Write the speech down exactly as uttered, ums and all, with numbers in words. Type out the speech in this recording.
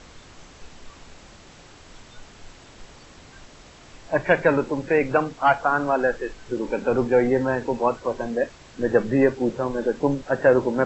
अच्छा चलो तुमसे एकदम आसान वाले से शुरू करता हूँ। रुक जाओ, ये मेरे को बहुत पसंद है, मैं जब भी ये पूछा हूँ मैं तो तुम अच्छा रुको मैं